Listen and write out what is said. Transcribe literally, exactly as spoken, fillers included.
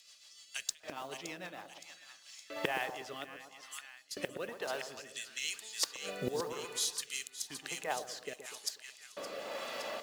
a technology and an app that is on, and what it does is it enables workers to be able to pick out schedules